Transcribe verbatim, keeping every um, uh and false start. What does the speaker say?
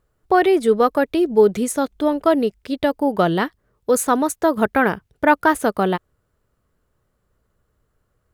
ପରେ ଯୁବକଟି ବୋଧିସତ୍ତ୍ୱଙ୍କ ନିକିଟକୁ ଗଲା ଓ ସମସ୍ତ ଘଟଣା ପ୍ରକାଶ କଲା ।